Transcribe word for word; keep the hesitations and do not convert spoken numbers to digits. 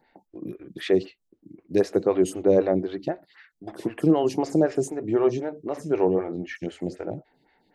şey destek alıyorsun değerlendirirken. Bu kültürün oluşması meselesinde biyolojinin nasıl bir rol oynadığını düşünüyorsun mesela?